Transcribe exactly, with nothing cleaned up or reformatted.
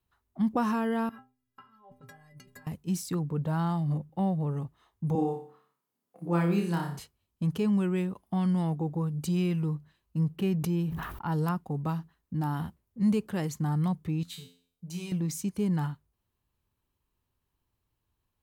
Mpaghara ahọpụtara dịka isi obodo ọhụrụ bụ Somaliland, nke nwere ọnụọgụgụ dị elu nke ndị Alakụba na Ndị Kraịstị na-anọpụ iche dị elu site na